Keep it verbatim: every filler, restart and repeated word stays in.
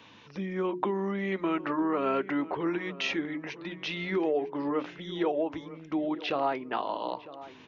The agreement radically changed the geography of Indochina.